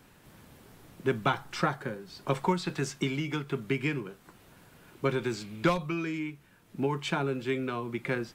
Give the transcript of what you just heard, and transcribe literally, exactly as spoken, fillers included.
the backtrackers. Of course, it is illegal to begin with, but it is doubly more challenging now because